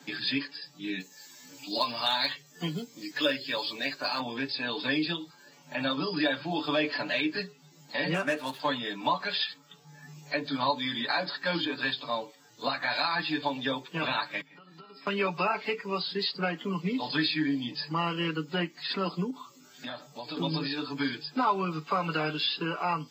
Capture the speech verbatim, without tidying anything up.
Je gezicht, je lang haar, mm-hmm. je kleed je als een echte ouderwetse Hells Angel. En dan wilde jij vorige week gaan eten, hè, ja. met wat van je makkers. En toen hadden jullie uitgekozen het restaurant La Garage van Joop ja. Braakhekken. Dat het van Joop Braakhekken was, wisten wij toen nog niet. Dat wisten jullie niet. Maar uh, dat bleek snel genoeg. Ja, wat, wat, wat is er gebeurd? Nou, uh, we kwamen daar dus uh, aan